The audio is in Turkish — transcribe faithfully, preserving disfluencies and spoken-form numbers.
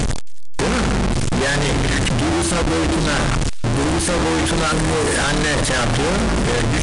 Değil mi? Yani duygusal boyutuna duygusal boyutuna anne, anne şey yapıyor, e, güç